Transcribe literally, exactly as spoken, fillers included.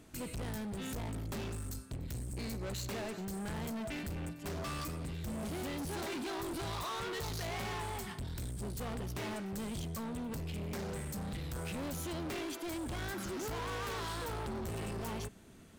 Gedärme satt, übersteigen meine Kräfte. Ich bin so jung, so unbeschwert, so soll es bleiben, nicht umgekehrt. Küsse mich den ganzen Tag, vielleicht